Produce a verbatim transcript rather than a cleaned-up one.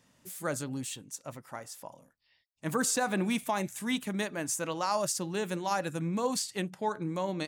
resolutions of a Christ follower. In verse seven, we find three commitments that allow us to live in light of the most important moment